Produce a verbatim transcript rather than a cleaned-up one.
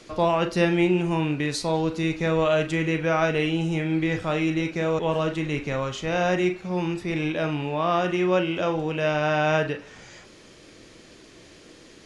طعت منهم بصوتك وأجلب عليهم بخيلك ورجلك وشاركهم في الأموال والأولاد